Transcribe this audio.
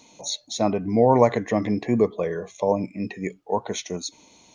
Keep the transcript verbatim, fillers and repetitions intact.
sounded more like a drunken tuba player falling into the orchestra's